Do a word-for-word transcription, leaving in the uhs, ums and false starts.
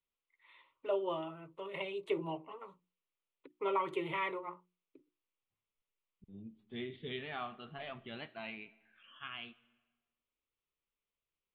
Lower tôi hay trừ một đó, lâu lâu trừ hai được không? Ừ, suy suy đấy không, tôi thấy ông chơi lết đây hai